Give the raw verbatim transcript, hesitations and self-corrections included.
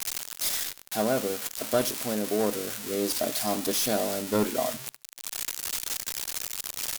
However, a budget point of order raised by Tom Daschle and voted on.